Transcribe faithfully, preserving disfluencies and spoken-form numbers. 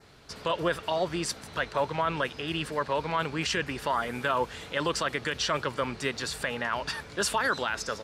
But with all these like Pokemon, like eighty-four Pokemon, we should be fine, though it looks like a good chunk of them did just faint out. This Fire Blast does